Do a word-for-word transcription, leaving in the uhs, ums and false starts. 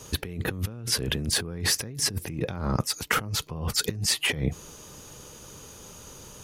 is being converted into a state-of-the-art transport interchange.